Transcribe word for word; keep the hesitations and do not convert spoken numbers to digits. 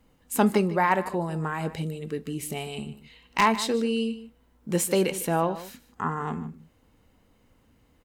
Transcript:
Something radical, in my opinion, would be saying, actually, the state itself, um,